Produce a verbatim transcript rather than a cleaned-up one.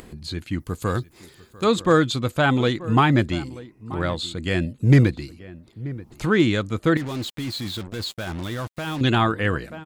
if you prefer. Those birds are the family Mimeidae, or else, again, Mimidae. Three of the thirty-one species of this family are found in our area.